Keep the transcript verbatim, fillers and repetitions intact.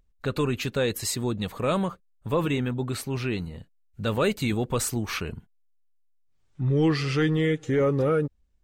который читается сегодня в храмах во время богослужения. Давайте его послушаем. «Муж жене Кианань